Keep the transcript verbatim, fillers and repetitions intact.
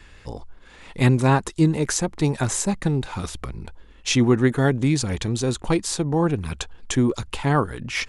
and that in accepting a second husband, she would regard these items as quite subordinate to a carriage